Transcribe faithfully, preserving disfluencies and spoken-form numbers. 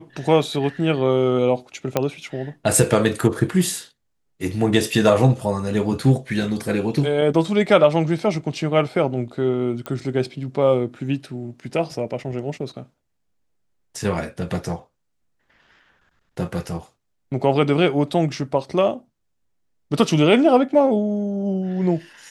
Pourquoi se retenir euh, alors que tu peux le faire de suite, je comprends pas. Ah, ça permet de coffrer plus. Et de moins gaspiller d'argent, de prendre un aller-retour, puis un autre aller-retour. Euh, dans tous les cas, l'argent que je vais faire, je continuerai à le faire, donc euh, que je le gaspille ou pas euh, plus vite ou plus tard, ça va pas changer grand-chose, quoi. C'est vrai, t'as pas tort. T'as pas tort. Donc en vrai de vrai, autant que je parte là. Mais toi, tu voudrais venir avec moi ou non?